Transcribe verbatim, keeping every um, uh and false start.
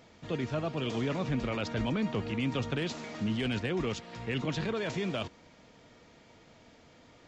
Autorizada por el Gobierno central hasta el momento, quinientos tres millones de euros. El consejero de Hacienda,